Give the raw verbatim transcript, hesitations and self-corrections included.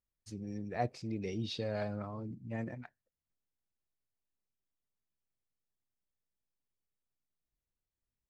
الاكل، العيشه. يعني انا